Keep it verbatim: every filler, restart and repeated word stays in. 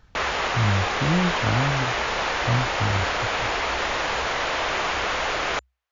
Найти жанр фантастики.